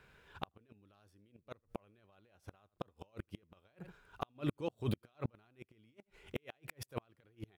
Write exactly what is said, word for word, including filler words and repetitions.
اپنے ملازمین پر پڑنے والے اثرات پر غور کیے بغیر عمل کو خودکار بنانے کے لیے اے آئی کا استعمال کر رہی ہیں۔